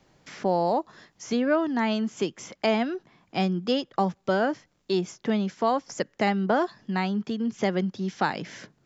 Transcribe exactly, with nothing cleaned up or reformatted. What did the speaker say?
four zero nine six M and date of birth is twenty fourth September nineteen seventy five.